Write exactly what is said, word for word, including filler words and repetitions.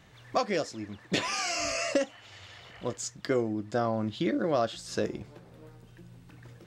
Okay, let's leave him. Let's go down here. Well, I should say